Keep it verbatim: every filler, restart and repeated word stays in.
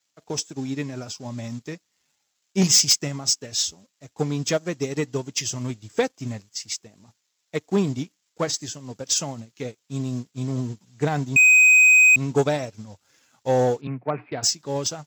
a costruire nella sua mente il sistema stesso e comincia a vedere dove ci sono i difetti nel sistema. E quindi queste sono persone che in, in un grande in governo o in qualsiasi cosa